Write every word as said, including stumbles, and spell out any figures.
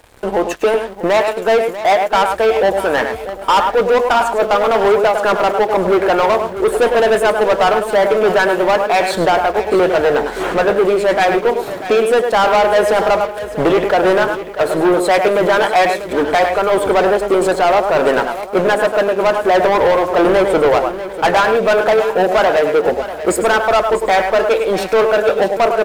हो चुके हैं। नेक्स्ट गाइस ऐड टास्क का एक ऑप्शन है, आपको जो टास्क बताऊंगा ना वही टास्क यहाँ पर आपको कंप्लीट करना होगा। उससे पहले वैसे आपको बता रहा हूँ सेटिंग में जाने के बाद एड्स डाटा को क्लियर कर देना, मतलब कि रीसेट आईडी को तीन से चार बार वैसे यहाँ पर आप डिलीट कर देना। सेटिंग में जाना, एड्स टाइप करना, उसके बाद में तीन से चार बार कर देना। इतना सब करने के बाद फ्लाइट मोड और ऑफ कर लेना एक सौ दो बार। अडानी वन का एक ऑफर है गाइस, देखो इस पर यहाँ पर आपको टैप करके इंस्टॉल करके ऊपर के